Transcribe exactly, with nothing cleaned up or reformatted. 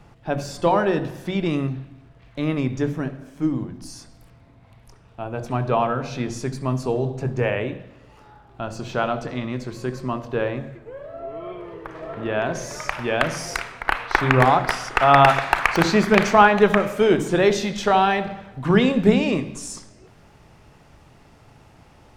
have started feeding Annie different foods. Uh, that's my daughter. She is six months old today. Uh, so shout out to Annie. It's her six-month day. Yes, yes. She rocks. Uh, so she's been trying different foods. Today she tried green beans.